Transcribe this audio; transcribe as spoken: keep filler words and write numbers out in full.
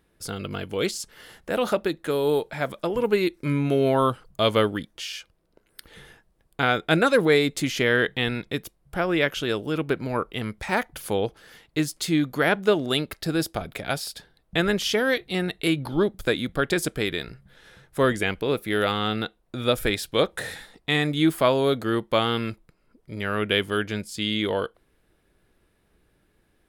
sound of my voice. That'll help it go have a little bit more of a reach. Uh, another way to share, and it's probably actually a little bit more impactful, is to grab the link to this podcast and then share it in a group that you participate in. For example, if you're on the Facebook and you follow a group on neurodivergency or